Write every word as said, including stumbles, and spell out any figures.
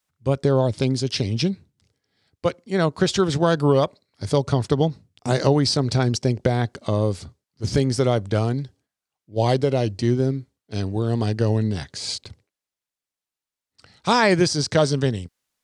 but there are things that are changing. But, you know, Christopher is where I grew up. I felt comfortable. I always sometimes think back of the things that I've done. Why did I do them? And where am I going next? Hi, this is Cousin Vinny.